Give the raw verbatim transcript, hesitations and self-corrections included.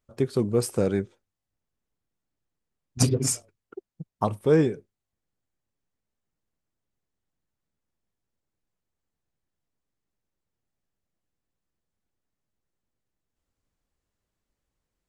تيك توك بس تقريبا. حرفيا.